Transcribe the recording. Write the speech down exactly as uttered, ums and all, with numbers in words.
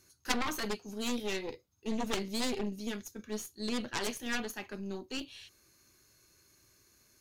commence à découvrir euh, une nouvelle vie, une vie un petit peu plus libre à l'extérieur de sa communauté.